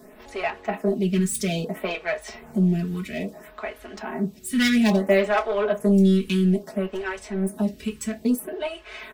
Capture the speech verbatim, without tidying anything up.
So yeah, definitely going to stay a favourite in my wardrobe for quite some time. So there we have it. Those are all of the new AIM clothing items I've picked up recently.